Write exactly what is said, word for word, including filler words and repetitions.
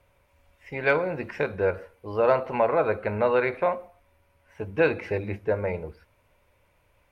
Tilawin deg taddart ẓrant merra dakken Nna Ḍrifa tedda deg tallit tamaynut.